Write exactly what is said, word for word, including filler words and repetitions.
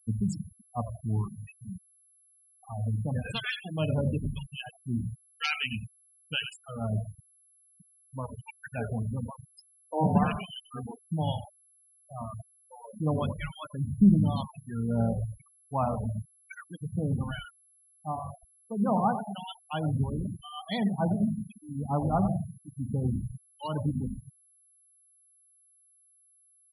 It is upward. Uh, I might have had difficulty actually grabbing things. All right. Mark, that one. No mark. Oh, mark. Small. Uh, you don't want, you don't want them shooting off your uh, wild ones. Get the pulling around. Uh, but no, I, you know, I enjoy it. Uh, and I think I would say a lot of people